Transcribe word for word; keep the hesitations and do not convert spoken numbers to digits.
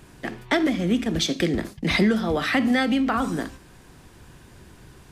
لا، أما هذيك مشاكلنا نحلوها وحدنا بين بعضنا.